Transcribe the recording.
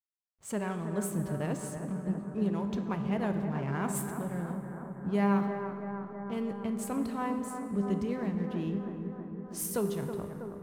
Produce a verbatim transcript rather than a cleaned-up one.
Sat down and listened to this, and, you know, took my head out of my ass. Literally. Yeah. And, and sometimes with the deer energy, so gentle.